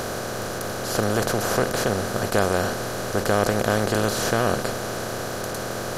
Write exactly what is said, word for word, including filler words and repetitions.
Some little friction, I gather, regarding Angela's shark.